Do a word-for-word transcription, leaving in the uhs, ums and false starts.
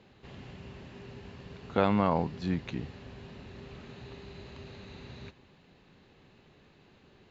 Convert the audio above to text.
канал дикий